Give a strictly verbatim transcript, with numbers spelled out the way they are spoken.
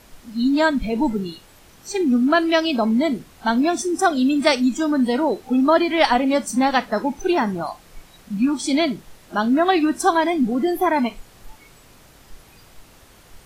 이 년 대부분이 십육만 명이 넘는 망명신청 이민자 이주 문제로 골머리를 앓으며 지나갔다고 풀이하며 뉴욕시는 망명을 요청하는 모든 사람의